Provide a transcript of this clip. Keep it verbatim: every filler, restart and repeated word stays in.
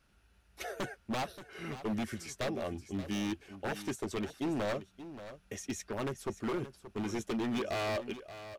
mache und wie fühlt es sich dann an? Und wie oft ist dann so nicht immer, es ist gar nicht so blöd. Und es ist dann irgendwie, äh,